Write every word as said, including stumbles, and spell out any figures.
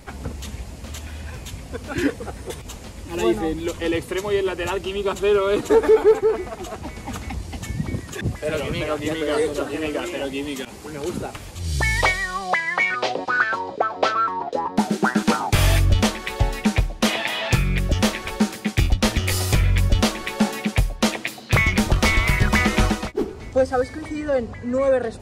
Ahora bueno. Dicen, el extremo y el lateral, química cero, ¿eh? Cero, cero química, química, cero química, cero química. Me gusta. Pues habéis coincidido en nueve respuestas.